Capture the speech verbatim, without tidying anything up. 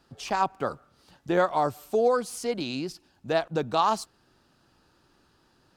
chapter. There are four cities that the gospel